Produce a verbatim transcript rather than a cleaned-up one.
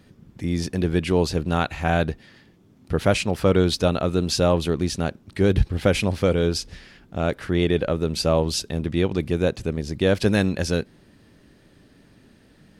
These individuals have not had professional photos done of themselves, or at least not good professional photos uh, created of themselves, and to be able to give that to them as a gift. And then as a